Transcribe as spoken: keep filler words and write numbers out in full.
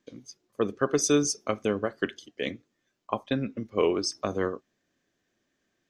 institutions, for the purposes of their record-keeping, often impose other